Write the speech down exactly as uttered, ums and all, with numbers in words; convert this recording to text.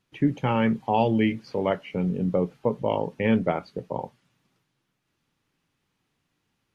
Two-time All-League selection in both football and basketball.